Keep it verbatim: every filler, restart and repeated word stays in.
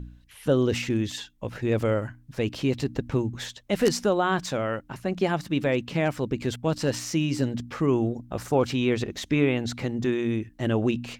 fill the shoes of whoever vacated the post. If it's the latter, I think you have to be very careful, because what a seasoned pro of forty years experience can do in a week